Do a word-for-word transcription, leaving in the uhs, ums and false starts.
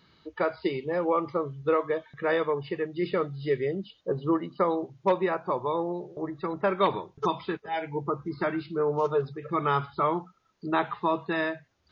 komunikacyjne, łącząc drogę krajową siedemdziesiąt dziewięć z ulicą powiatową, ulicą Targową. Po przetargu podpisaliśmy umowę z wykonawcą na kwotę